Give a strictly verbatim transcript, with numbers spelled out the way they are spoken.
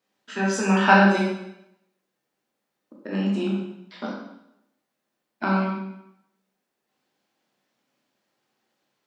في نفس المرحلة دي انتي ف... اه